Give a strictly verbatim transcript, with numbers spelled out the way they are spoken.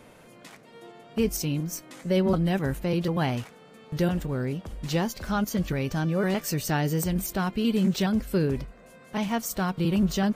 It seems they will never fade away. Don't worry, just concentrate on your exercises and stop eating junk food. I have stopped eating junk